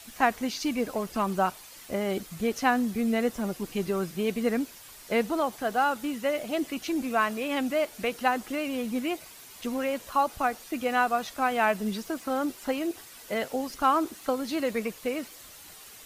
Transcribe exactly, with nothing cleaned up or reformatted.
sertleştiği bir ortamda e, geçen günlere tanıklık ediyoruz diyebilirim. E, bu noktada biz de hem seçim güvenliği hem de beklentileriyle ilgili Cumhuriyet Halk Partisi Genel Başkan Yardımcısı Sayın, Sayın e, Oğuz Kağan Salıcı ile birlikteyiz.